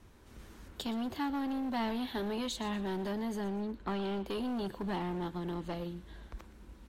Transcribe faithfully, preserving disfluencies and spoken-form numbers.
که می توانیم برای همه شهروندان زمین آینده‌ای نیکو به ارمغان آوریم.